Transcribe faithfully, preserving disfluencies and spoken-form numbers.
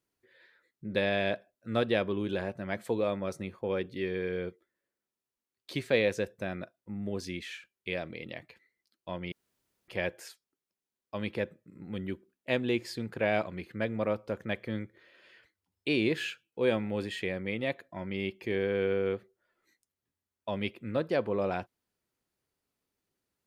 de nagyjából úgy lehetne megfogalmazni, hogy kifejezetten mozis élmények, amiket, amiket mondjuk emlékszünk rá, amik megmaradtak nekünk, és olyan mozis élmények, amik, amik nagyjából alá